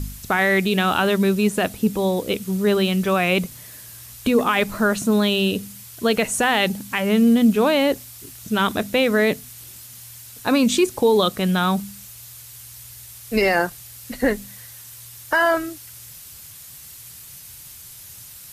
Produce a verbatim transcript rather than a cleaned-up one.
inspired, you know, other movies that people it really enjoyed. Do I personally, like I said, I didn't enjoy it. It's not my favorite. I mean, she's cool looking though. Yeah. um.